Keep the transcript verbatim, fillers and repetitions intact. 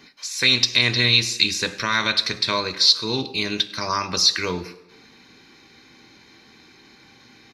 Saint Anthony's is a private Catholic school in Columbus Grove.